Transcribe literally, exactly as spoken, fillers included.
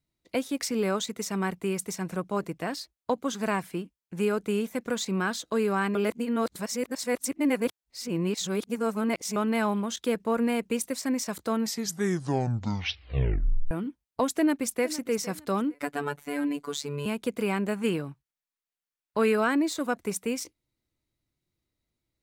Έχει εξηλαιώσει τις αμαρτίες της ανθρωπότητας, όπως γράφει, διότι ήθε προς ημάς ο Ιωάννου Λεντίνος βασίτας βερτσίπνενε δε, συνείς ζωή διδοδονε σιώνε όμως και επόρνε επίστευσαν εις αυτόν εσείς δε ειδώντες, ώστε να πιστεύσετε εις αυτόν κατά Ματθαίον είκοσι ένα και τριάντα δύο. Ο Ιωάννης ο Βαπτιστής